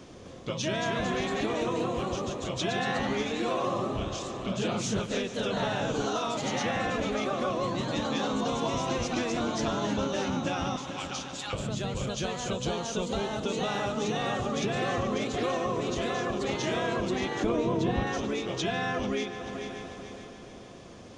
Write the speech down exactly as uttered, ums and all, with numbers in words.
Jericho, Jericho, Joshua fit the battle of Jericho, and the walls came tumbling down. Joshua, Joshua, Joshua fit the battle of Jericho, Jericho, Jericho, Jericho.